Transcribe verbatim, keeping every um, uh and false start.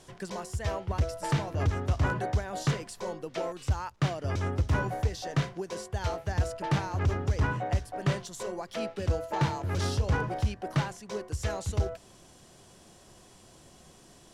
cause my sound likes to smother. The underground shakes from the words I utter. The proficient with a style that's compiled. The rate exponential, so I keep it on file. For sure, we keep it classy with the sound so